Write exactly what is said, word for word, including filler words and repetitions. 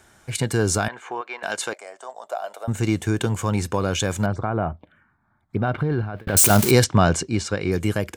bezeichnete sein Vorgehen als Vergeltung unter anderem für die Tötung von Hisbollah-Chef Nasrallah. Im April hatte das Land erstmals Israel direkt